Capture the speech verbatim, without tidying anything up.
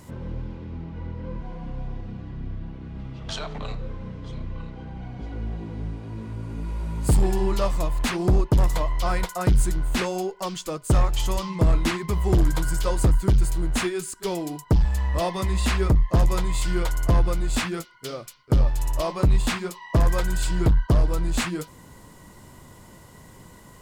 So lachhaft tot, mache einen einzigen Flow am Start, sag schon mal Lebewohl. Du siehst aus, als tötest du in C S G O. Aber nicht hier, aber nicht hier, aber nicht hier, ja, ja. Aber nicht hier, aber nicht hier, aber nicht hier.